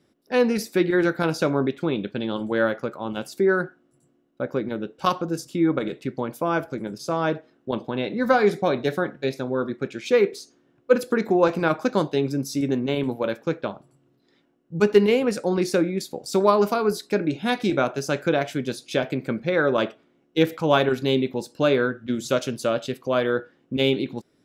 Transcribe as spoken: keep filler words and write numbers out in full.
And these figures are kind of somewhere in between, depending on where I click on that sphere. If I click near the top of this cube, I get two point five. Click near the side, one point eight. Your values are probably different based on wherever you put your shapes, but it's pretty cool. I can now click on things and see the name of what I've clicked on. But the name is only so useful. So while if I was going to be hacky about this, I could actually just check and compare, like, if Collider's name equals player, do such and such. If Collider name equals